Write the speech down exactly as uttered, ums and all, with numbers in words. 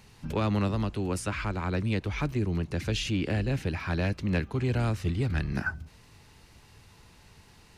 ومنظمة الصحة العالمية تحذر من تفشي آلاف الحالات من الكوليرا في اليمن.